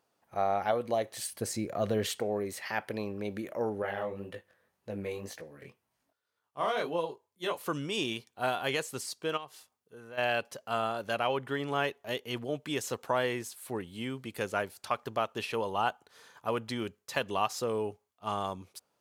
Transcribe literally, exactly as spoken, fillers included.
Uh, I would like just to see other stories happening maybe around the main story. All right. Well, you know, for me, uh, I guess the spinoff that uh, that I would greenlight, I, it won't be a surprise for you because I've talked about this show a lot. I would do a Ted Lasso um,